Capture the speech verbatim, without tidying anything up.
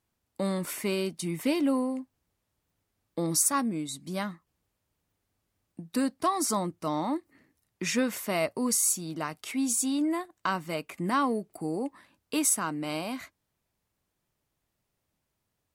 On fait du vélo. On s'amuse bien. De temps en temps, je fais aussi la cuisine avec Naoko et sa mère